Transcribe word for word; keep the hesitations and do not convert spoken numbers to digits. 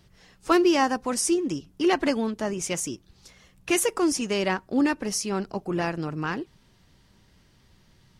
Fue enviada por Cindy y la pregunta dice así: ¿qué se considera una presión ocular normal?